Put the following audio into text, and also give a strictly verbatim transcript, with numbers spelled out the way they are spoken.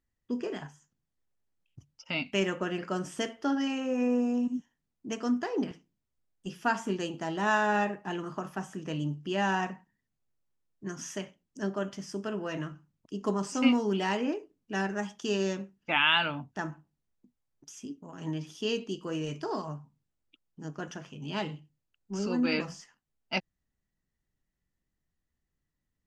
tú quieras, Sí. pero con el concepto de, de container. Y fácil de instalar, a lo mejor fácil de limpiar, no sé, lo encontré súper bueno. Y como son Sí, modulares, la verdad es que claro. tan, sí, po, energético y de todo. Lo encuentro genial. Muy buen Súper. negocio.